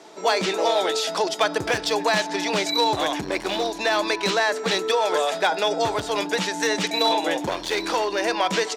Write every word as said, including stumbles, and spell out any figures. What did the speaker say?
White and orange, coach bout to bench your ass cause you ain't scoring. uh. Make a move now, make it last with endurance. uh. Got no aura so them bitches is ignoring. J. Cole and hit my bitch